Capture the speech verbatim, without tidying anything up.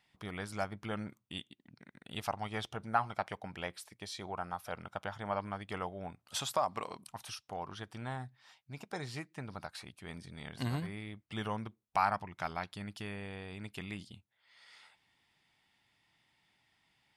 Λες, δηλαδή πλέον οι, οι εφαρμογές πρέπει να έχουν κάποιο complexity και σίγουρα να φέρουν κάποια χρήματα που να δικαιολογούν. Σωστά, bro. Αυτούς τους πόρους, γιατί είναι, είναι και περιζήτητη εντωμεταξύ οι κιου engineers. Mm-hmm. Δηλαδή πληρώνονται πάρα πολύ καλά και είναι και, είναι και λίγοι.